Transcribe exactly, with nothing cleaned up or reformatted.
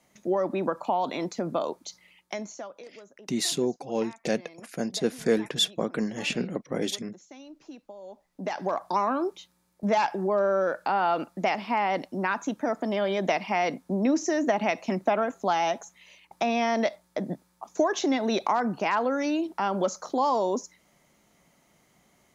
before we were called in to vote. And so it was a the so-called Tet Offensive failed to spark a national uprising. The same people that were armed, that were um, that had Nazi paraphernalia, that had nooses, that had Confederate flags, and fortunately, our gallery um, was closed.